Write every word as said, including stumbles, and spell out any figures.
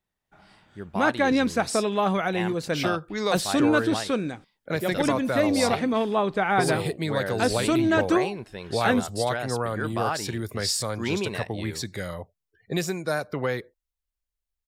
ما كان يمسح صلى الله عليه وسلم. السنة السنة. يقول ابن تيمية رحمه الله تعالى السنة I was walking around New York City with my son just a couple weeks ago. And isn't that the way